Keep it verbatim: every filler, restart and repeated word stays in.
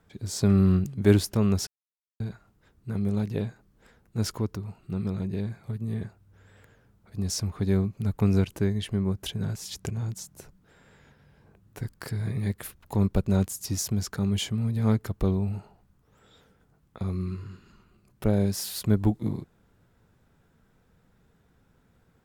Že jsem vyrůstal na na Miladě, na squatu, na Miladě hodně. Hodně jsem chodil na koncerty, když mi bylo třináct, čtrnáct. Tak nějak kolem patnácti jsme s kámošem udělali kapelu. Um, právě jsme bu-